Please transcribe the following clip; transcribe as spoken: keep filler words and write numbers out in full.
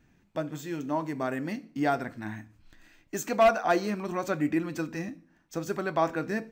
पंचकोशीय योजनाओं के बारे में याद रखना है। इसके बाद आइए हम लोग थोड़ा सा डिटेल में चलते हैं। सबसे पहले बात करते हैं